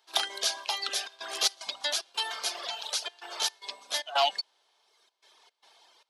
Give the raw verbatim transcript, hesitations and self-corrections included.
Ow.